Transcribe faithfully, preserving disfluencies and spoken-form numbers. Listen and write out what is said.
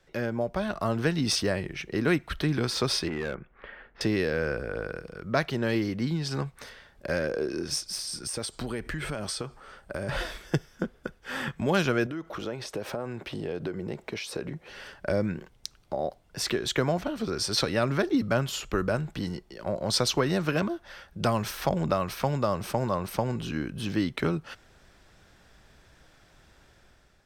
Euh, mon père enlevait les sièges. Et là, écoutez, là, ça, c'est... Euh, c'est euh, back in the eighties, là. Euh, ça se pourrait plus faire ça. Euh, moi, j'avais deux cousins, Stéphane puis euh, Dominique, que je salue. Euh, on, ce, que, ce que mon frère faisait, c'est ça. Il enlevait les bancs de Superband, puis on, on s'assoyait vraiment dans le fond, dans le fond, dans le fond, dans le fond du, du véhicule.